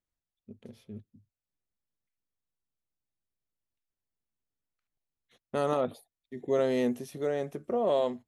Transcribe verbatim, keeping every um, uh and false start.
Eh sì. No, no, sicuramente, sicuramente, però.